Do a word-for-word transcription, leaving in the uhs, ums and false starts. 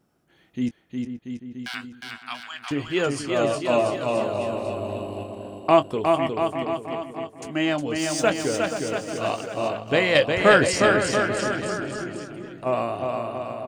He he he he. To his uncle, uncle, man was such a bad person.